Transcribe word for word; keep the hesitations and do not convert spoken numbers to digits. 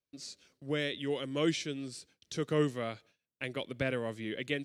where your emotions took over and got the better of you, against